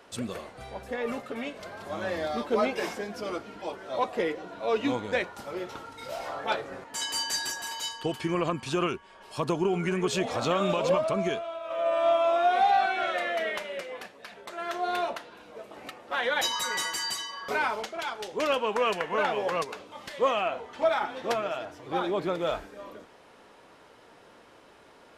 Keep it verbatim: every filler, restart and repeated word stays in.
Ok, look at me. Look at me. Il senso ok, oh, you that. Right. 토핑을 한 피자를 화덕으로 옮기는 것이 가장 마지막 단계. Vai, vai. Bravo, bravo. Bravo, bravo, bravo, bravo. 와, voilà. 이거 어떻게 하는 거야?